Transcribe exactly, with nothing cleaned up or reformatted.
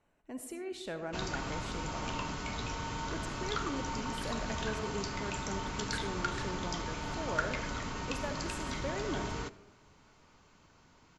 and series showrunner Michael Chabon. What's clear from the piece, and echoes what we've heard from Kurtzman and Chabon before, is that this is very much